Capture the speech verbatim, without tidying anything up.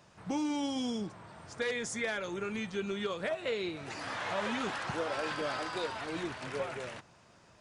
Boo! Stay in Seattle. We don't need you in New York. Hey! How are you? Good. How you doing? I'm good. How are you? I'm good. good.